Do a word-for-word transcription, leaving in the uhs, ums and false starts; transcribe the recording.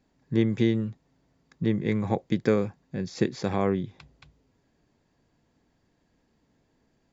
Lim Pin Lim Eng Hock Peter and Said Zahari